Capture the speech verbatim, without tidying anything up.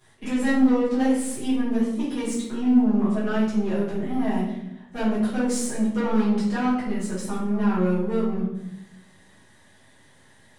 It resembled less even the thickest gloom of a night in the open air than the close and blind darkness of some narrow room.